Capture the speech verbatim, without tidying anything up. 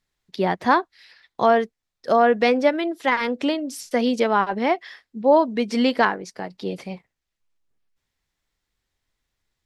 किया था। और और बेंजामिन फ्रैंकलिन सही जवाब है, वो बिजली का आविष्कार किए थे।